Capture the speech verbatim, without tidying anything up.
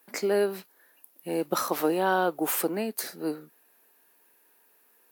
לב בחוויה גופנית